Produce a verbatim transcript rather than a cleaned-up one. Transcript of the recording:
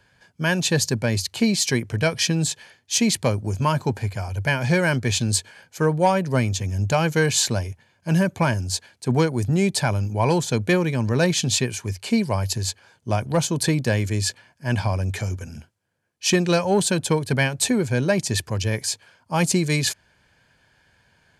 Manchester-based Key Street Productions, she spoke with Michael Pickard about her ambitions for a wide-ranging and diverse slate and her plans to work with new talent while also building on relationships with key writers like Russell T Davies and Harlan Coben. Schindler also talked about two of her latest projects, I T V's